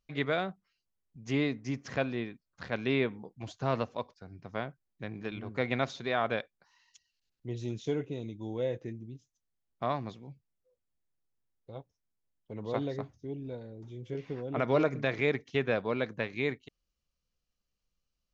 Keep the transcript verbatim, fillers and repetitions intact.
بقى، دي دي تخلي تخليه مستهدف اكتر، انت فاهم، لان مم. الهوكاجي نفسه ليه اعداء. مش جينشيروكي يعني جواه تيلد بيست؟ اه مظبوط. صح. فانا بقول صح لك صح. انت تقول آه، جينشيروكي، بقول انا لك بقول لجواه لك تيلد ده بيست. غير كده، بقول لك ده غير